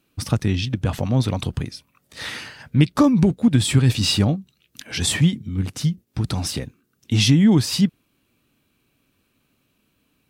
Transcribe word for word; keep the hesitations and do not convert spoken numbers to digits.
stratégie de performance de l'entreprise. Mais comme beaucoup de surefficients, je suis multipotentiel. Et j'ai eu aussi